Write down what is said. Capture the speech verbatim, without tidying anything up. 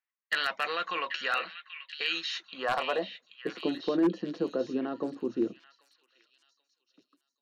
En la parla col·loquial, eix i arbre es confonen sense ocasionar confusió.